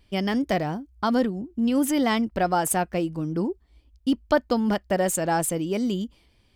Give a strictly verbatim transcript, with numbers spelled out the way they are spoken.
ಯ ನಂತರ ಅವರು ನ್ಯೂಜಿಲೆಂಡ್ ಪ್ರವಾಸ ಕೈಗೊಂಡು ಇಪ್ಪತ್ತೊಂಬತ್ತರ ಸರಾಸರಿಯಲ್ಲಿ